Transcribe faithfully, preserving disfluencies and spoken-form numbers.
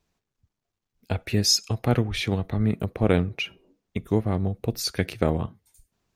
A pies oparł się łapami o poręcz i głowa mu podskakiwała.